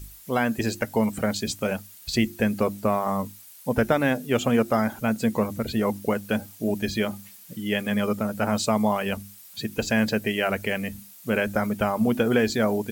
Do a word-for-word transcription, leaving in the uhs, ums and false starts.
läntisestä konferenssista ja sitten tota, otetaan ne, jos on jotain läntisen konferenssin joukkueiden uutisia jenne, niin otetaan ne tähän samaan ja sitten sen setin jälkeen niin vedetään mitä on muita yleisiä uutisia.